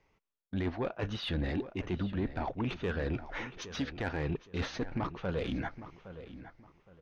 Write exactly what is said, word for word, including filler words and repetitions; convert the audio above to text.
Les voix additionnelles étaient doublées par Will Ferrell, Steve Carell et Seth MacFarlane.